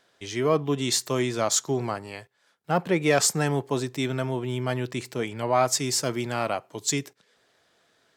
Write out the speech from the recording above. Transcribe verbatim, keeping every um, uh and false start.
Život ľudí stojí za skúmanie. Napriek jasnému pozitívnemu vnímaniu týchto inovácií sa vynára pocit,